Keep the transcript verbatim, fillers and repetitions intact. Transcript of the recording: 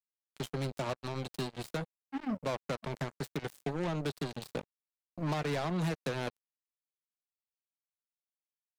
som inte hade någon betydelse. Mm. Bara för att de kanske skulle få en betydelse. Marianne hette den här